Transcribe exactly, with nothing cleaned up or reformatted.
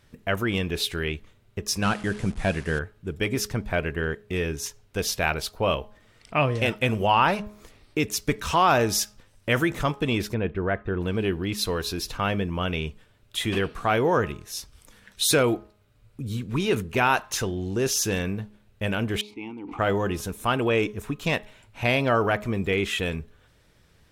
Every industry, it's not your competitor. The biggest competitor is the status quo. Oh, yeah. And, and why? It's because every company is going to direct their limited resources, time and money to their priorities. So we have got to listen and understand their priorities and find a way, if we can't hang our recommendation